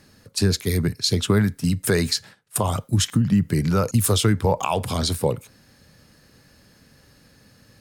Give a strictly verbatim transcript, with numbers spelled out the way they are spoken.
til at skabe seksuelle deepfakes fra uskyldige billeder i forsøg på at afpresse folk.